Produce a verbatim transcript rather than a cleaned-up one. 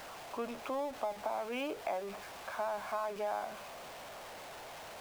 Guntur Barbari and Cahaya.